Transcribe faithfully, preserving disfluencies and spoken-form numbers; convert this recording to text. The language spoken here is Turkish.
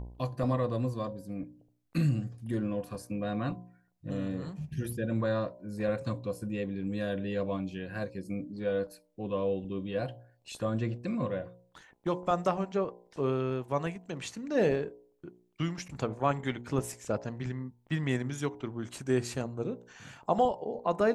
Akdamar adamız var bizim gölün ortasında hemen. Hı Ee, hı. Turistlerin bayağı ziyaret noktası diyebilirim. Yerli, yabancı, herkesin ziyaret odağı olduğu bir yer. Hiç daha önce gittin mi oraya? Yok, ben daha önce e, Van'a gitmemiştim de e, duymuştum tabii. Van Gölü klasik zaten. Bilim, bilmeyenimiz yoktur bu ülkede yaşayanların. Ama o adayla